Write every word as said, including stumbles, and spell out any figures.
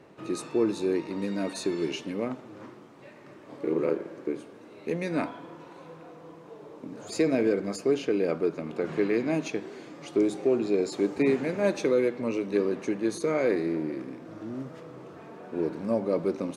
Используя имена Всевышнего, то есть имена. Все, наверное, слышали об этом так или иначе, что, используя святые имена, человек может делать чудеса, и вот, много об этом